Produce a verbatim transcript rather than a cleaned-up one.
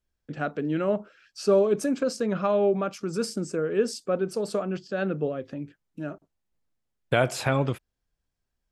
happen, you know? So it's interesting how much resistance there is, but it's also understandable, I think. Yeah. That's how the